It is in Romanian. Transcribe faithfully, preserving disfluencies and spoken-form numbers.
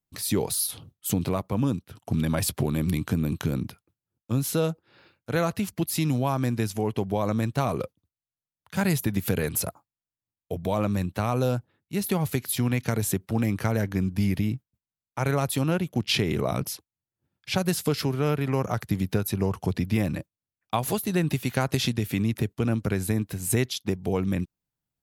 Xios sunt la pământ, cum ne mai spunem din când în când. Însă, relativ puțini oameni dezvoltă o boală mentală. Care este diferența? O boală mentală este o afecțiune care se pune în calea gândirii, a relaționării cu ceilalți și a desfășurărilor activităților cotidiene. Au fost identificate și definite până în prezent zeci de boli mentale.